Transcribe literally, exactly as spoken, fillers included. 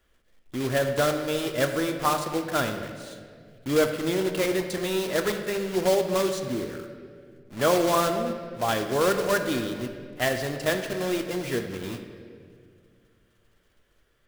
You have done me every possible kindness. You have communicated to me everything you hold most dear. No one, by word or deed, has intentionally injured me,